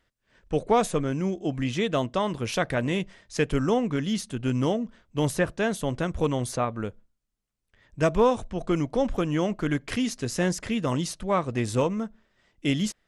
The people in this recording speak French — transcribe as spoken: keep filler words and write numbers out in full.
Pourquoi sommes-nous obligés d'entendre chaque année cette longue liste de noms dont certains sont imprononçables? D'abord pour que nous comprenions que le Christ s'inscrit dans l'histoire des hommes et l'histoire